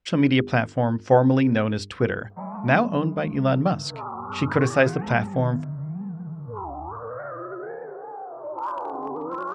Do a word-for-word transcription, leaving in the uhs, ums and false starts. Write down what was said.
social media platform formerly known as Twitter, now owned by Elon Musk. She criticized the platform